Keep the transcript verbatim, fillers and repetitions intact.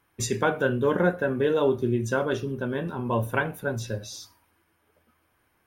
El Principat d'Andorra també la utilitzava juntament amb el franc francès.